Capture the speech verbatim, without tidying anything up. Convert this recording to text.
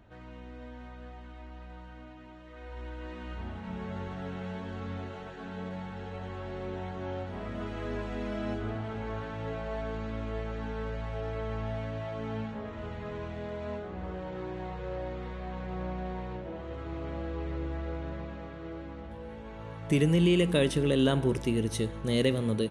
തിരുനെല്ലിയിലെ കാഴ്ചകളെല്ലാം പൂർത്തീകരിച്ച് നേരെ വന്നത്